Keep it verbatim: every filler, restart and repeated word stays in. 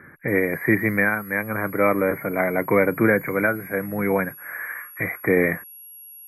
Eh, sí, sí, me, da, me dan ganas de probarlo eso. La, la cobertura de chocolate se ve muy buena. Este,